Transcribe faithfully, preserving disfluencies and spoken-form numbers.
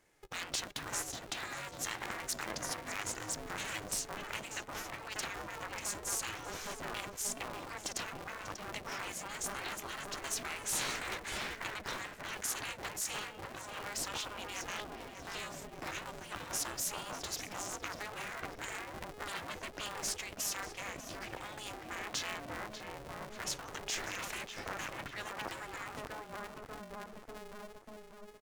bunch of twists and turns and unexpected surprises, but I think that before we talk about the race itself, it's important to talk about the craziness that has led up to this race and the conflicts that I've been seeing all over social media that you've probably also seen just because it's everywhere. And with it being a street circuit, you can only imagine, first of all, the traffic that would really be going on.